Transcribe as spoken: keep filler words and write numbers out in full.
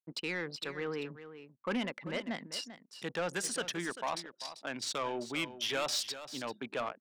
tears to really put in a commitment. It does. This is a two-year process, and so we've just, you know, begun.